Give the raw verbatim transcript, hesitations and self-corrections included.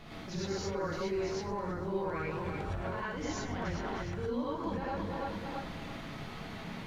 to restore to its former glory. At this point, the local government